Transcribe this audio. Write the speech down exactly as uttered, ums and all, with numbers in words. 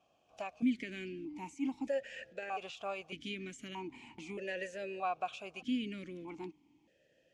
تکمیل کردن تحصیل خود به رشته‌های دیگه مثلا ژورنالیسم و بخش‌های دیگه اینا رو بردن.